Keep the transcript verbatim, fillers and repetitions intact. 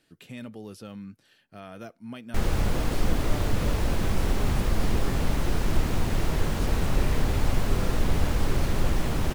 cannibalism. Uh, that might not.